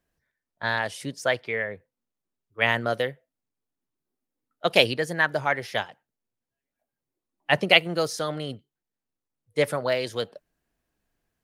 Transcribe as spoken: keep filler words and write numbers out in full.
Uh, shoots like your grandmother. Okay, he doesn't have the hardest shot. I think I can go so many different ways with